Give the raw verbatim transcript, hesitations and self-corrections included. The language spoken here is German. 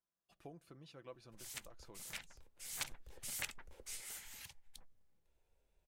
Punkt für mich war, glaube ich, so ein bisschen Dark Souls eins.